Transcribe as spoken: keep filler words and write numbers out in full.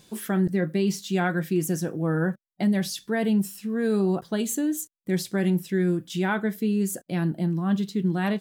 from their base geographies, as it were, and they're spreading through places. They're spreading through geographies and, and longitude and latitude.